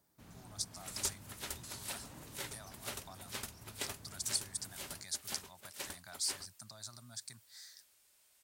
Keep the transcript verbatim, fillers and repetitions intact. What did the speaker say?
kuulostaa tosi tutulta ideoimaan paljon sattuneesta syystä neuvota keskustelua opettajien kanssa ja sitten toisaalta myöskin